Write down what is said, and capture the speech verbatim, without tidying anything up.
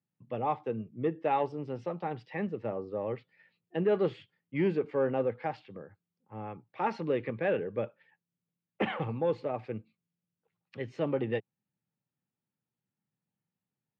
but often mid thousands and sometimes tens of thousands of dollars, and they'll just use it for another customer, um, possibly a competitor, but most often it's somebody that